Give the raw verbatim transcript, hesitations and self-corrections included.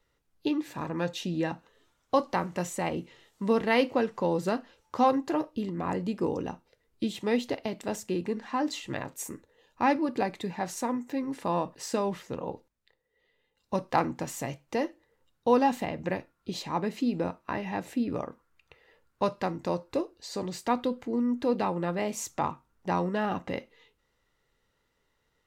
In farmacia. ottantasei. Vorrei qualcosa contro il mal di gola. Ich möchte etwas gegen Halsschmerzen. I would like to have something for sore throat. ottantasette. Ho la febbre. Ich habe Fieber. I have fever. ottantotto. Sono stato punto da una vespa, da un'ape.